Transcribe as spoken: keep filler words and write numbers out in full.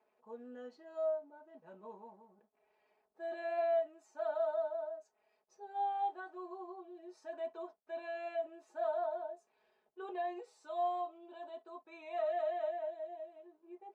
con la llama del amor. Trenzas, seda dulce de tus trenzas, luna en sombra de tu piel y de